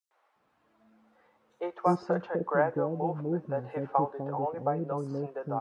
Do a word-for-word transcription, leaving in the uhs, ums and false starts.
It was such a gradual movement that he found it only by noticing the